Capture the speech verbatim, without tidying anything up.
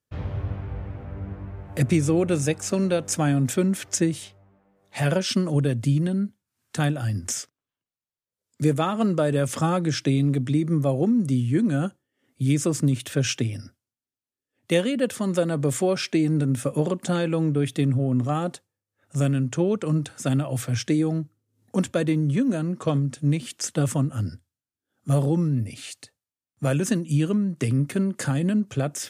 Episode sechshundertzweiundfünfzig Herrschen oder Dienen, Teil eins. Wir waren bei der Frage stehen geblieben, warum die Jünger Jesus nicht verstehen. Der redet von seiner bevorstehenden Verurteilung durch den Hohen Rat, seinen Tod und seine Auferstehung, und bei den Jüngern kommt nichts davon an. Warum nicht? Weil es in ihrem Denken keinen Platz